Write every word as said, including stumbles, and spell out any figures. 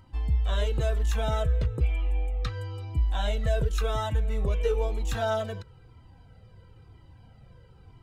I ain't never tried. I ain't never trying to be what they want me trying to be.